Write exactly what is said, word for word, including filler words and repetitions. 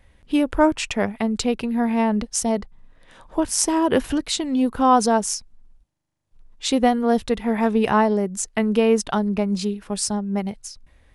He approached her, and taking her hand, said, "What sad affliction you cause us!" She then lifted her heavy eyelids and gazed on Genji for some minutes.